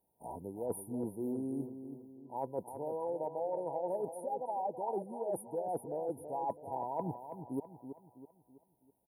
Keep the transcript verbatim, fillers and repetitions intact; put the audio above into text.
On the S U V, on the trail in the morning, hold hey, check it out, go to U S dash mags dot com.